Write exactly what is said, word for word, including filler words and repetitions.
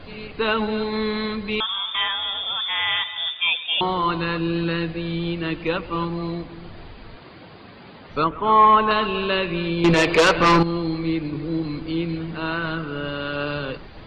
قال الذين كفروا فقال الذين كفروا منهم إن هذا